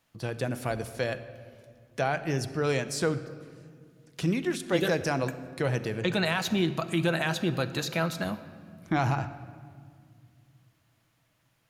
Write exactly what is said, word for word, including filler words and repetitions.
to identify the fit. That is brilliant. So can you just break gonna, that down? A, go ahead, David. Are you going to ask me? Are you going to ask me about discounts now? Uh-huh.